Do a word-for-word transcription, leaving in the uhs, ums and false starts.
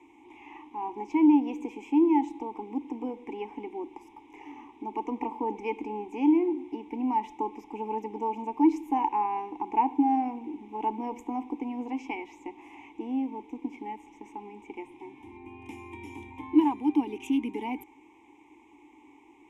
Вначале есть ощущение, что как будто бы приехали в отпуск. Но потом проходит две-три недели, и понимаешь, что отпуск уже вроде бы должен закончиться, а обратно в родную обстановку ты не возвращаешься. И вот тут начинается все самое интересное. На работу Алексей добирается